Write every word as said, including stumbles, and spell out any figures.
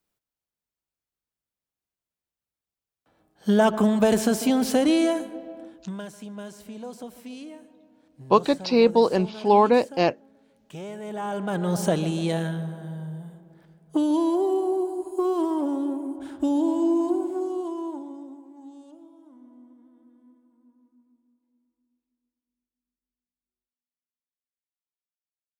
La conversación sería más y más filosofía. Book a table in Florida at que del alma no salía. Uh, uh, uh.